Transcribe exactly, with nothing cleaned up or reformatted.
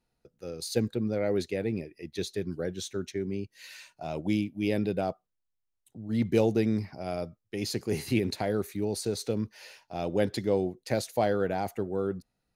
the symptom that I was getting. It, it just didn't register to me. Uh, we, we ended up rebuilding uh, basically the entire fuel system, uh, went to go test fire it afterwards.